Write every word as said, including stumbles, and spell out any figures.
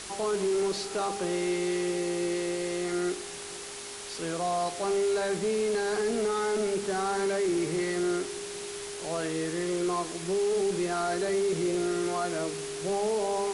المستقيم صراط الذين أنعمت عليهم غير المغضوب عليهم ولا الضالين.